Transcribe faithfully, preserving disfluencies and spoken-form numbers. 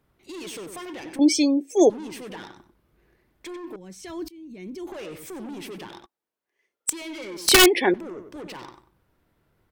艺术发展中心副秘书长，中国萧军研究会副秘书长，兼任宣传部部长。